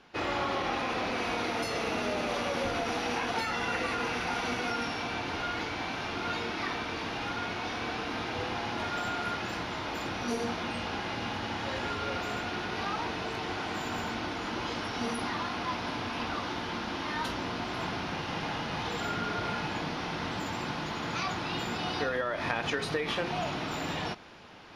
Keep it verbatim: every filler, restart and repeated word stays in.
Here we are at Hatcher Station.